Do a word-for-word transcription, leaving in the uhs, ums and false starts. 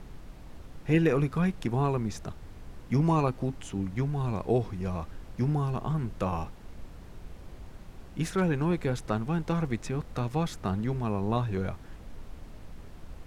Heille oli kaikki valmista. Jumala kutsuu, Jumala ohjaa, Jumala antaa. Israelin oikeastaan vain tarvitsi ottaa vastaan Jumalan lahjoja